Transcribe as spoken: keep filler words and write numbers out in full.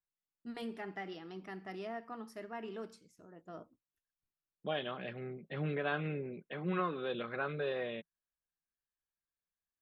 Me encantaría, me encantaría conocer Bariloche, sobre todo. Bueno, es un, es un gran, es uno de los grandes